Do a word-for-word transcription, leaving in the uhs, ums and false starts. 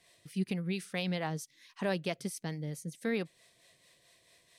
If you can reframe it as, how do I get to spend this? It's very